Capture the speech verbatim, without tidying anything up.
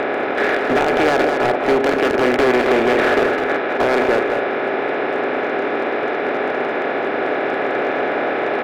बाकी यार आपके ऊपर कैपेबिलिटी होनी चाहिए और क्या।